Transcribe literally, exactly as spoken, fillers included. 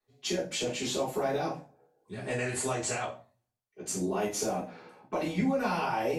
chip, shut yourself right out. Yeah, and then it's lights out. It's lights out. But you and I